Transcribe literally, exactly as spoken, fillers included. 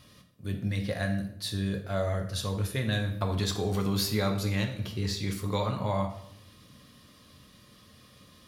would make it into our discography. Now, I will just go over those three albums again in case you've forgotten, or